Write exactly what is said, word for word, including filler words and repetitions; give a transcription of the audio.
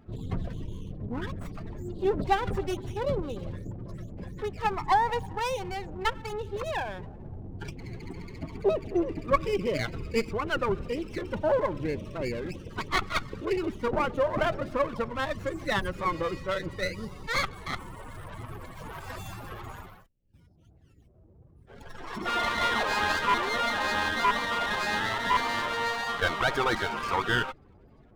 What? You've got to be kidding me. We come all this way and there's nothing here. Looky here. It's one of those ancient horror grid players. We used to watch old episodes of Mads and Janice on those darn things. Congratulations, soldier.